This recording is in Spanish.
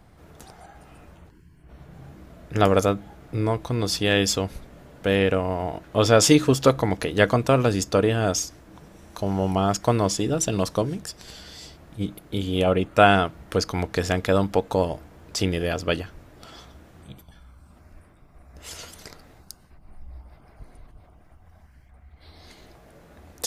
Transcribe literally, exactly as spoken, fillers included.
La verdad, no conocía eso. Pero, o sea, sí, justo como que ya con todas las historias como más conocidas en los cómics. Y, y ahorita, pues como que se han quedado un poco sin ideas, vaya.